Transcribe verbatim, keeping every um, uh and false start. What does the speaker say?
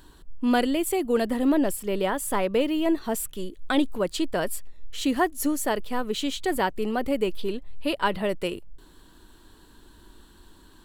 मर्लेचे गुणधर्म नसलेल्या Siberian husky आणि क्वचितच शिह त्झू सारख्या विशिष्ट जातींमध्ये देखील हे आढळते.